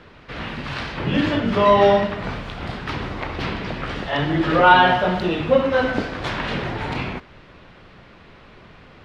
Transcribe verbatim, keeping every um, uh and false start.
You should go and drive something equipment